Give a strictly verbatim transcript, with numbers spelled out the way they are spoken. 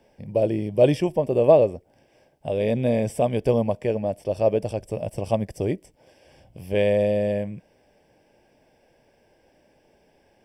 בא לי, בא לי שוב פעם את הדבר הזה. הרי אין סם יותר ממכר מהצלחה, בטח הצלחה מקצועית. ו...